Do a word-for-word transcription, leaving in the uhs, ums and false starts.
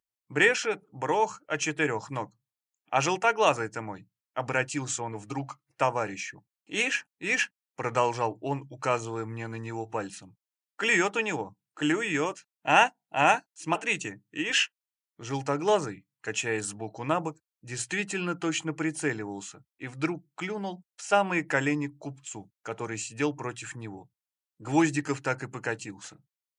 Брешет Брох о четырех ног. А желтоглазый-то мой, обратился он вдруг к товарищу. Ишь, ишь, продолжал он, указывая мне на него пальцем. Клюет у него, клюет. А, а, смотрите, ишь. Желтоглазый, качаясь сбоку на бок, действительно точно прицеливался и вдруг клюнул в самые колени к купцу, который сидел против него. Гвоздиков так и покатился.